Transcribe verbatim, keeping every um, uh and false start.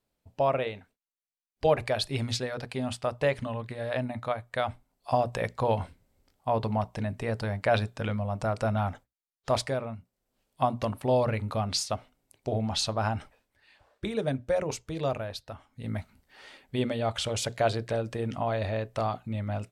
pariin podcast-ihmisille, joita kiinnostaa teknologia ja ennen kaikkea A T K, automaattinen tietojen käsittely. Me ollaan täällä tänään taas kerran Anton Florin kanssa puhumassa vähän pilven peruspilareista. Viime, viime jaksoissa käsiteltiin aiheita nimeltä